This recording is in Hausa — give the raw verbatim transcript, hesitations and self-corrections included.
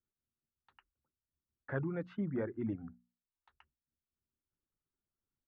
Kaduna Cibiyar Ilimi.